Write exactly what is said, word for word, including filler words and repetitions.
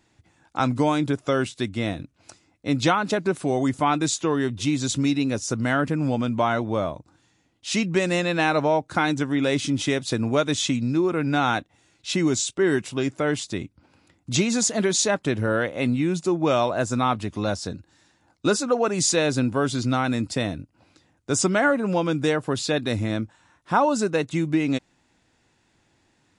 I'm going to thirst again. In John chapter four, we find the story of Jesus meeting a Samaritan woman by a well. She'd been in and out of all kinds of relationships, and whether she knew it or not, she was spiritually thirsty. Jesus intercepted her and used the well as an object lesson. Listen to what he says in verses nine and ten. The Samaritan woman therefore said to him, "How is it that you, being a